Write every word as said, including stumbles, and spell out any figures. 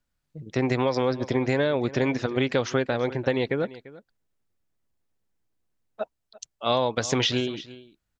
بترند معظم الناس بترند هنا، وترند في امريكا وشويه اماكن تانية كده. اه بس مش ال...